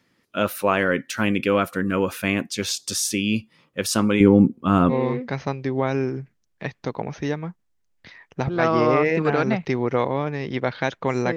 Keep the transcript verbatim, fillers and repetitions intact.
a flyer trying to go after Noah Fant just to see if somebody will... Um, O cazando igual esto, ¿cómo se llama? Las Los ballenas, los tiburones. tiburones y bajar con la